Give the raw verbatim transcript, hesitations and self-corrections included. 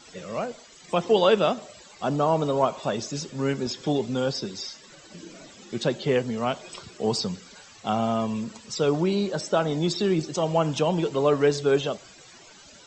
Yeah, all right? If I fall over, I know I'm in the right place. This room is full of nurses who take care of me, right? Awesome. Um, so we are starting a new series. It's on First John. We've got the low-res version up